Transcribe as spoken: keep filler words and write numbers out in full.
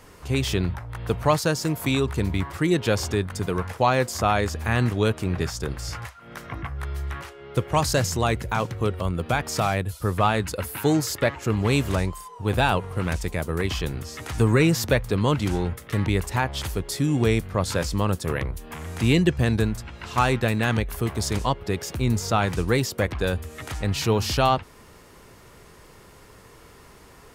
The processing field can be pre-adjusted to the required size and working distance. The process light output on the backside provides a full spectrum wavelength without chromatic aberrations. The RaySpector module can be attached for two-way process monitoring. The independent, high dynamic focusing optics inside the RaySpector ensure sharp